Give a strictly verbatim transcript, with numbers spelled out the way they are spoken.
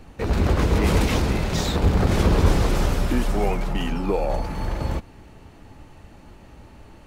Let me finish this. It won't be long.